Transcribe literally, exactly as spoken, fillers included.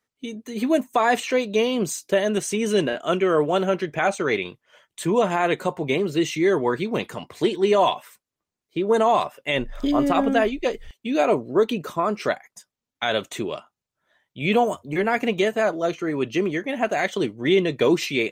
He he went five straight games to end the season under a one hundred passer rating. Tua had a couple games this year where he went completely off. He went off, and yeah. on top of that, you got you got a rookie contract out of Tua. You don't. You're not going to get that luxury with Jimmy. You're going to have to actually renegotiate